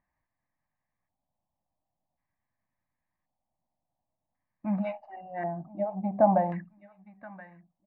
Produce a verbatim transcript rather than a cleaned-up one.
Entendi, é. Eu vi também.